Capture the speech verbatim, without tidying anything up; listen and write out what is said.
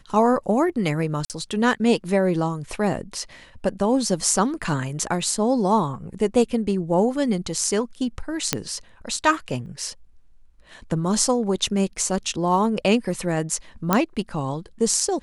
Our ordinary muscles do not make very long threads, but those of some kinds are so long that they can be woven into silky purses or stockings. The muscle which makes such long anchor threads might be called the silk